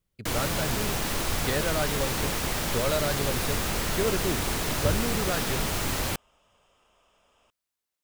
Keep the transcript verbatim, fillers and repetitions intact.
ఈ ప్రాంతాన్ని చేర రాజవంశం, చోళ రాజవంశం, చివరకు కన్నూరు రాజ్యం